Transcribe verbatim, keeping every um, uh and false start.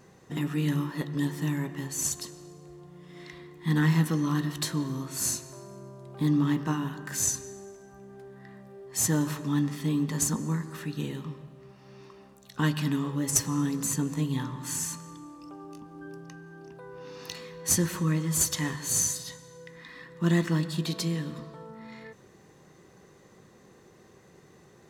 a real hypnotherapist, and I have a lot of tools in my box. So if one thing doesn't work for you, I can always find something else. So for this test, what I'd like you to do